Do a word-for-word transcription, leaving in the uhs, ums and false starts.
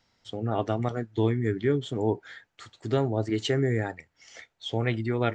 Sonra adamlar hani doymuyor biliyor musun? O tutkudan vazgeçemiyor yani. Sonra gidiyorlar